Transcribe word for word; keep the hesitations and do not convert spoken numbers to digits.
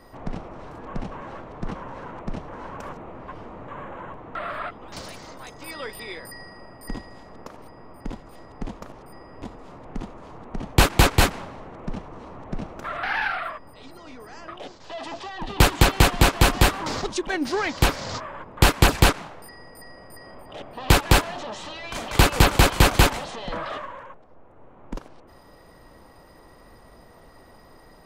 Here. Hey, you know you're at it. What you been drinking? Some serious